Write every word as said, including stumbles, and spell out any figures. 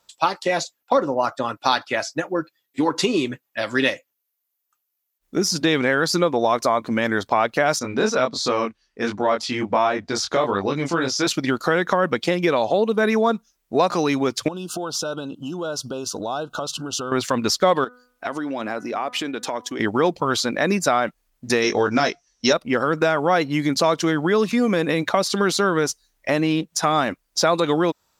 podcast, part of the Locked On Podcast Network, your team every day. This is David Harrison of the Locked On Commanders podcast, and this episode is brought to you by Discover. Looking for an assist with your credit card but can't get a hold of anyone? Luckily, with twenty-four seven U S-based live customer service from Discover, everyone has the option to talk to a real person anytime, day or night. Yep, you heard that right. You can talk to a real human in customer service anytime. Sounds like a real